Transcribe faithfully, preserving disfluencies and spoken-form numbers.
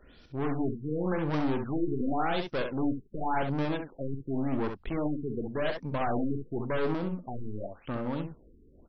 Were you dreaming when you drew the knife at least five minutes after you were pinned to the deck by Mister Bowman? I asked sternly.